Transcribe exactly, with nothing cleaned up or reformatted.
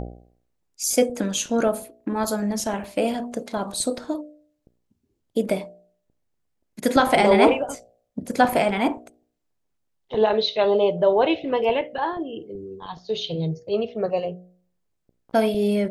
ست مشهورة في معظم الناس عارفاها، بتطلع بصوتها. ايه ده؟ بتطلع في دوري اعلانات؟ بقى. بتطلع في اعلانات؟ لا مش في اعلانات، دوري في المجالات بقى ال- ال- على السوشيال، يعني اسأليني في المجالات. طيب